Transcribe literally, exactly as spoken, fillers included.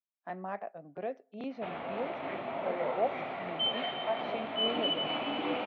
Hy makke in grut izeren bild foar de hoft yn in dyk aksintuearje.